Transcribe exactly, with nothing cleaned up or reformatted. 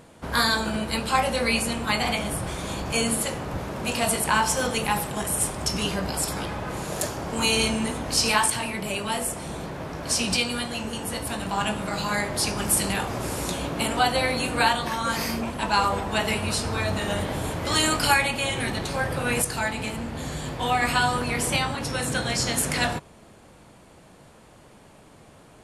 Um, and part of the reason why that is, is because it's absolutely effortless to be her best friend. When she asks how your day was, she genuinely means it from the bottom of her heart. She wants to know. And whether you rattle on about whether you should wear the blue cardigan or the turquoise cardigan, or how your sandwich was delicious, cut